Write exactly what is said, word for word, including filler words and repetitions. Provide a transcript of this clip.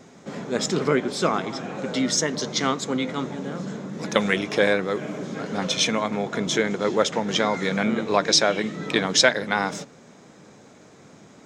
They're still a very good side, but do you sense a chance when you come here now? I don't really care about Manchester United. I'm more concerned about West Bromwich Albion, and like I said, I think, you know, second half